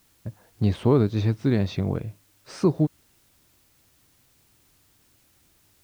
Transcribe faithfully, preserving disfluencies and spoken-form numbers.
你所有的这些自恋行为似乎